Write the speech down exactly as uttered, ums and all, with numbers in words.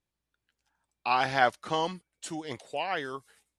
I have come to inquire